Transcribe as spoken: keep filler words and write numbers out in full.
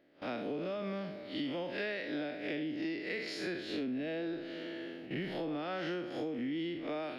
un bonhomme qui vantait la qualité exceptionnelle du fromage produit par